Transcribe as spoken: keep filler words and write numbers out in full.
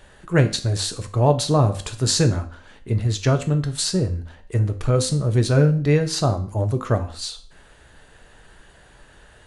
greatness of God's love to the sinner in his judgment of sin in the person of his own dear Son on the cross.